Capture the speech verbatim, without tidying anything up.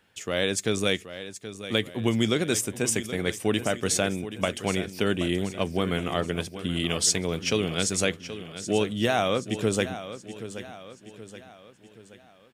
right? It's because like, right? It's because like, like when we look at the statistics thing, like forty-five percent by twenty thirty of women are going to be, you know, single and childrenless. It's like, well, yeah, because like, because like, because like.